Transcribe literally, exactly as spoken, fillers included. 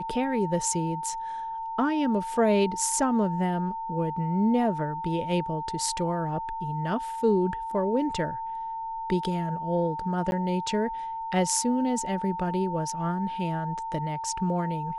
carry the seeds, I am afraid some of them would never be able to store up enough food for winter, began Old Mother Nature as soon as everybody was on hand the next morning.